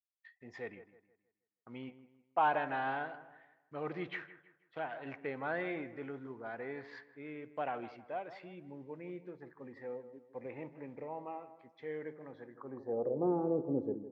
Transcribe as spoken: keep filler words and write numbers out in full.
en serio. A mí para nada, mejor dicho, o sea, el tema de, de los lugares eh, para visitar, sí, muy bonitos, el Coliseo, por ejemplo, en Roma, qué chévere conocer el Coliseo romano, conocer